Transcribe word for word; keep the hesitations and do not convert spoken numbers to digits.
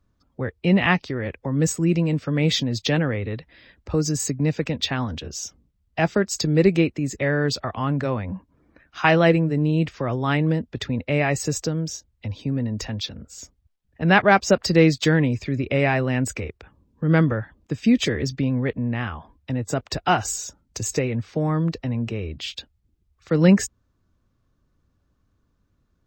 where inaccurate or misleading information is generated, poses significant challenges. Efforts to mitigate these errors are ongoing, highlighting the need for alignment between A I systems and human intentions. And that wraps up today's journey through the A I landscape. Remember, the future is being written now, and it's up to us to stay informed and engaged. For links